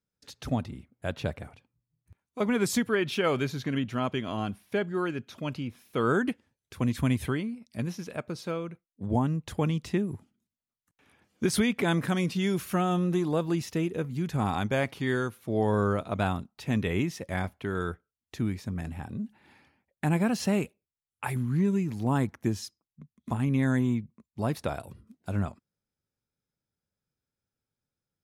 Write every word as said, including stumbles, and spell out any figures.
twenty at checkout. Welcome to the Super eight Show. This is going to be dropping on February the twenty-third, twenty twenty-three, and this is episode one twenty-two. This week, I'm coming to you from the lovely state of Utah. I'm back here for about ten days after two weeks in Manhattan. And I got to say, I really like this binary lifestyle. I don't know.